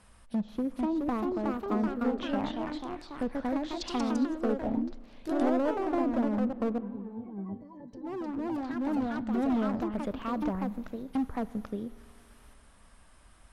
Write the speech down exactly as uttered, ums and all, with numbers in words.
and she sank backwards onto the chair, her clenched hands opened. The Lord fell down over no more as it had done, and presently